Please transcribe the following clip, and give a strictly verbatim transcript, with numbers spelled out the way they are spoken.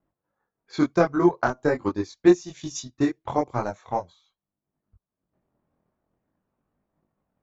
Ce tableau intègre des spécificités propres à la France.